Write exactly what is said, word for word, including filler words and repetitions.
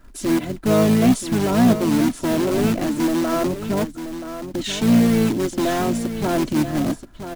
It had grown less reliable than formerly as an alarm clock. Machinery was now supplanting her.